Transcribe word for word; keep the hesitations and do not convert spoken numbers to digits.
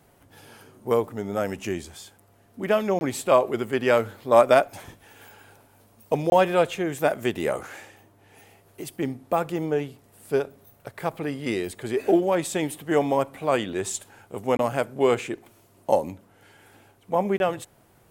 Welcome in the name of Jesus. We don't normally start with a video like that. And why did I choose that video? It's been bugging me for a couple of years because it always seems to be on my playlist of when I have worship on. One we don't